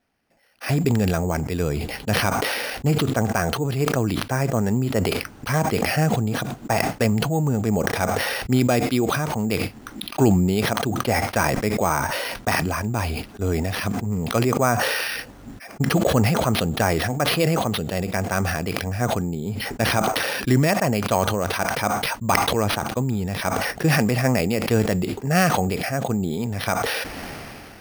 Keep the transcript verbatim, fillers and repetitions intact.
ให้เป็นเงินรางวัลไปเลยนะครับในจุดต่างๆทั่วประเทศเกาหลีใต้ตอนนั้นมีแต่เด็กภาพเด็กห้าคนนี้ครับแปะเต็มทั่วเมืองไปหมดครับมีใบปลิวภาพของเด็กกลุ่มนี้ครับถูกแจกจ่ายไปกว่าแปดล้านใบเลยนะครับก็เรียกว่าทุกคนให้ความสนใจทั้งประเทศให้ความสนใจในการตามหาเด็กทั้งห้าคนนี้นะครับหรือแม้แต่ในจอโทรทัศน์ครับบัตรโทรศัพท์ก็มีนะครับคือหันไปทางไหนเนี่ยเจอแต่หน้าของเด็กห้าคนนี้นะครับ